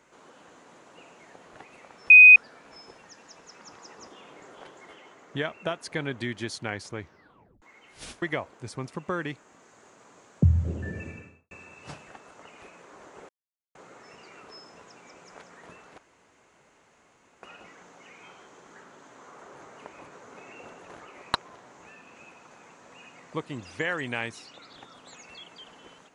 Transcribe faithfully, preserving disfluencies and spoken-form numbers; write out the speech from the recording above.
Yep, that's gonna do just nicely. Here we go. This one's for birdie. Looking very nice.